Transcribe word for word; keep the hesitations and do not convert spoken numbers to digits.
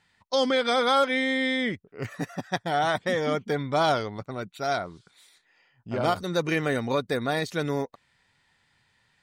עומר הררי! רותם בר, מה המצב? אנחנו מדברים היום, רותם, מה יש לנו?